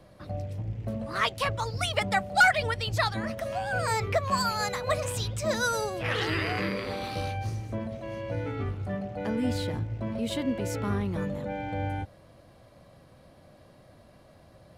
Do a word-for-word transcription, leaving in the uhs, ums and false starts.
I can't believe it! They're flirting with each other! Come on, come on! I want to see too! Alicia, you shouldn't be spying on them.